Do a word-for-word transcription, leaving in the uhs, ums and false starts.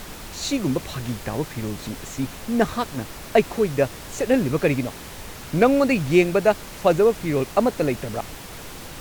Sigumba phagi tawa firolsing asi nahakna aikhoida sethalliba karigino. Nangmonda yengbada fajaba firol amata leitabra.